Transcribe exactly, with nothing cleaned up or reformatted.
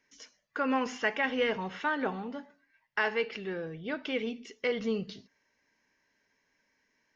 commence sa carrière en Finlande avec le Jokerit Helsinki.